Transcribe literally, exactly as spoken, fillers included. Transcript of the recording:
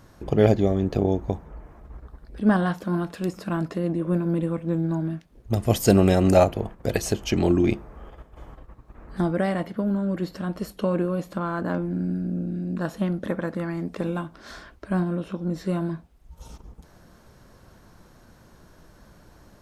relativamente poco. Prima l'altro un altro ristorante di cui non mi ricordo il nome. Ma forse non è andato per esserci mo lui. No, però era tipo uno, un ristorante storico che stava da, da sempre praticamente là, però non lo so come si chiama.